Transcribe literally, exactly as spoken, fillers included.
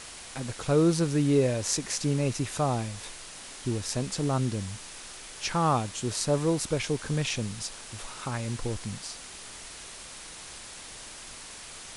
At the close of the year sixteen eighty-five, he was sent to London, charged with several special commissions of high importance.